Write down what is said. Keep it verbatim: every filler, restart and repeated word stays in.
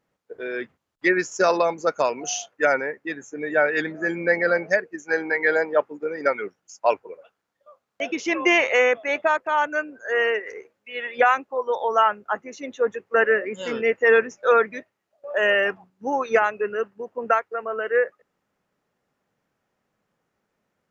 Eee, gerisi Allah'ımıza kalmış. Yani gerisini yani elimiz elinden gelen herkesin elinden gelen yapıldığına inanıyoruz biz halk olarak. Peki şimdi e, P K K'nın e, bir yan kolu olan Ateşin Çocukları isimli evet. terörist örgüt e, bu yangını, bu kundaklamaları